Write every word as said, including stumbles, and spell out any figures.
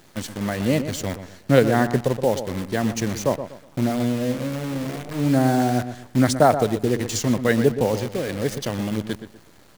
non c'è mai niente, insomma. Noi abbiamo anche proposto, mettiamoci, non so, una, una, una statua di quelle che ci sono poi in deposito e noi facciamo manutenzione.